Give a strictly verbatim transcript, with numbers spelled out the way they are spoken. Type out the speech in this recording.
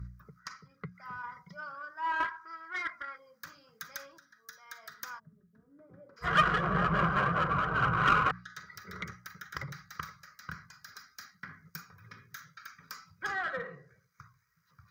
चिट्टा चोला वे दर्जी नहीं बुलेगा